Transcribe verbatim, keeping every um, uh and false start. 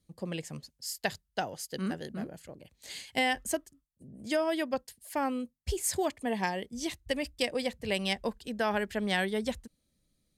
De kommer liksom stötta oss typ, mm. när vi behöver mm. frågor. Eh, så att jag har jobbat fan pisshårt med det här jättemycket och jättelänge och idag har det premiär och jag är jätte